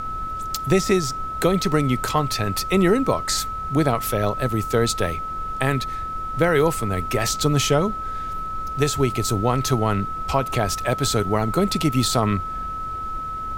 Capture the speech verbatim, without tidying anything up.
This is going to bring you content in your inbox without fail every Thursday. And very often there are guests on the show. This week it's a one-to-one podcast episode where I'm going to give you some